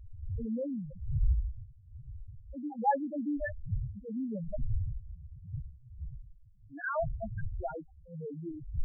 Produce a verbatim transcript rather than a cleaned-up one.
Amazing. Why did they do that? Because he was now, that's right, and they used